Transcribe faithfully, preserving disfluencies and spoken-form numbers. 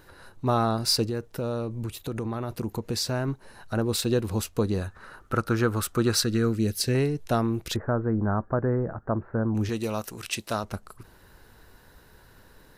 má sedět buď to doma nad rukopisem, anebo sedět v hospodě. Protože v hospodě se dějou věci, tam přicházejí nápady a tam se může dělat určitá tak